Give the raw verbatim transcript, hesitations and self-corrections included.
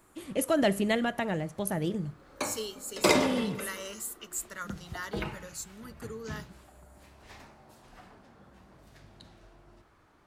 Es cuando al final matan a la esposa de él, ¿no? Sí, sí, sí, la película es extraordinaria, pero es muy cruda.